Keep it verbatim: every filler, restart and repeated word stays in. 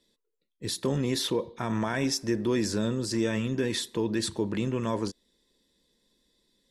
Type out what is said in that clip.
Estou nisso há mais de dois anos e ainda estou descobrindo novas